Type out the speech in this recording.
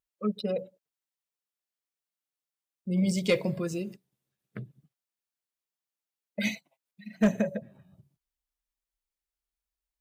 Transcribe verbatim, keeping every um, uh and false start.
OK. Les musiques à composer.